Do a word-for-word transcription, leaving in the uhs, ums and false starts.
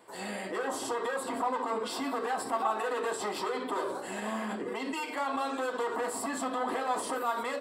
Eu sou Deus que falo contigo desta maneira e desse jeito. Me diga, mano, eu preciso de um relacionamento